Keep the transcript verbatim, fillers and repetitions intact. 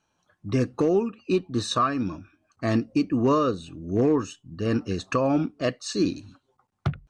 They called it the Simum, and it was worse than a storm at sea.